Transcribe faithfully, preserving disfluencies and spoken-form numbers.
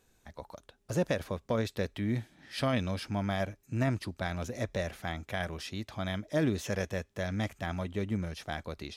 ágakat. Az eperfa pajzstetű sajnos ma már nem csupán az eperfán károsít, hanem előszeretettel megtámadja a gyümölcsfákat is.